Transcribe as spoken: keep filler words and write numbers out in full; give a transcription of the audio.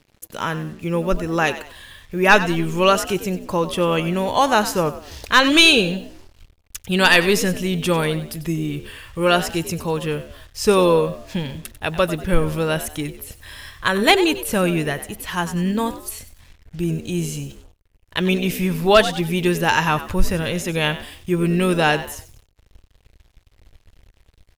and you know what they like. We have the roller skating culture, you know, all that stuff. And me, you know, I recently joined the roller skating culture. So hmm, I bought a pair of roller skates. And let me tell you that it has not been easy. I mean, if you've watched the videos that I have posted on Instagram, you will know that